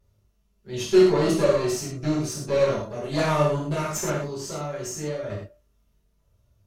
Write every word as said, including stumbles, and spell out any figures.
Viņš tikko iztērēja simt divdesmit eiro par jaunu naktsmeglu savai sievai.